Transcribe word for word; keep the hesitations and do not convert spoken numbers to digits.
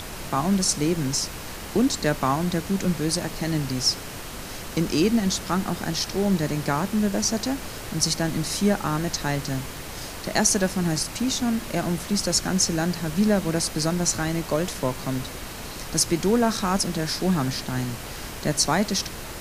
Baum des Lebens und der Baum, der Gut und Böse erkennen ließ. In Eden entsprang auch ein Strom, der den Garten bewässerte und sich dann in vier Arme teilte. Der erste davon heißt Pishon, er umfließt das ganze Land Havila, wo das besonders reine Gold vorkommt, das Bedolacharz und der Shohamstein. Der zweite